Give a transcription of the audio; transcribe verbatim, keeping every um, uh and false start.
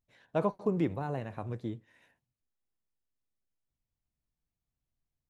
แล้วก็คุณบิ่มว่าอะไรนะครับเมื่อกี้